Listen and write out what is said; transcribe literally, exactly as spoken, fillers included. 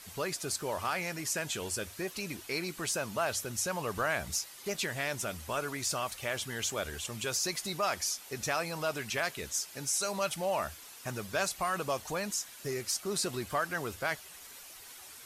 place to score high-end essentials at fifty to eighty percent less than similar brands. Get your hands on buttery soft cashmere sweaters from just sixty bucks, Italian leather jackets, and so much more. And the best part about Quince, they exclusively partner with fact.